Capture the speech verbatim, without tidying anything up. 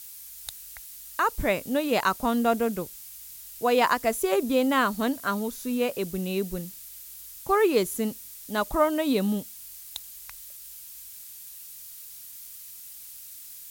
Apre no ye akondododo. Wɔyɛ akɛse ebien na hɔn ahosu yɛ ebunebun. Koro yɛ sin na koro no yɛ mu.